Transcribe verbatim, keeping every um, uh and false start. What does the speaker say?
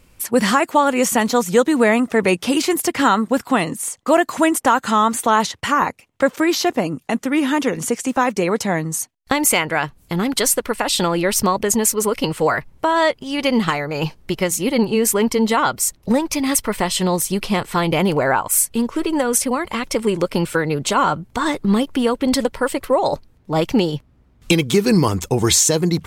With high-quality essentials you'll be wearing for vacations to come with Quince. Go to quince.com slash pack for free shipping and three sixty-five day returns. I'm Sandra, and I'm just the professional your small business was looking for. But you didn't hire me because you didn't use LinkedIn Jobs. LinkedIn has professionals you can't find anywhere else, including those who aren't actively looking for a new job, but might be open to the perfect role, like me. In a given month, over seventy